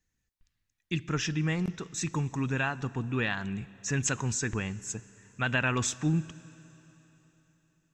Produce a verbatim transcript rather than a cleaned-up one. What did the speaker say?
Il procedimento si concluderà dopo due anni, senza conseguenze, ma darà lo spunto